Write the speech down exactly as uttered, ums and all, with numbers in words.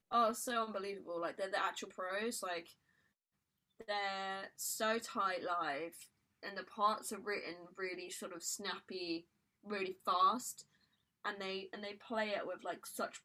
Oh, so unbelievable. Like, they're the actual pros. Like, they're so tight live, and the parts are written really sort of snappy, really fast, and they and they play it with, like, such